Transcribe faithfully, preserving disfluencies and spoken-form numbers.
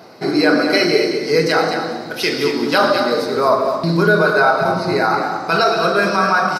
လူတွေကမကဲ့ရဲ့ရဲကြအဖြစ်မျိုးကိုရောက်နေတယ်ဆိုတော့ဒီဘုရားဘာသာအဖေကြီးတွေကဘလောက်လွယ်လွယ်မှားမှား